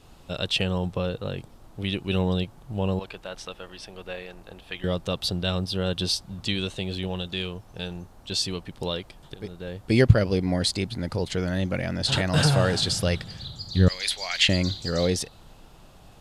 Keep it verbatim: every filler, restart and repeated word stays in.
a channel, but like we we don't really want to look at that stuff every single day and, and figure out the ups and downs. Or just do the things you want to do and just see what people like at the end of the day. But you're probably more steeped in the culture than anybody on this channel, as far as just like you're always watching, you're always